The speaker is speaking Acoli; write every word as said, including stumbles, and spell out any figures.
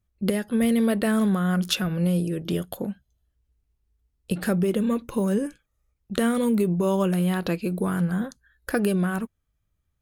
Dek mene ma dano maro camone i odiko i kabedo mapol dano giboko layata ki gwana ka gimaro